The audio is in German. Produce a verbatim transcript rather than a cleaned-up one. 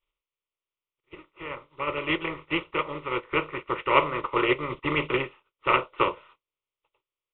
Er war der Lieblingsdichter unseres kürzlich verstorbenen Kollegen Dimitris Salzow.